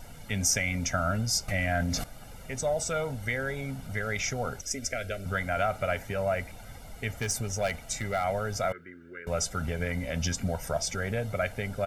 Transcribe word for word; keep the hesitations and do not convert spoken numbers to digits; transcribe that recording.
insane turns, and it's also very, very short. Seems kind of dumb to bring that up, but I feel like if this was like two hours, I would be way less forgiving and just more frustrated. But I think like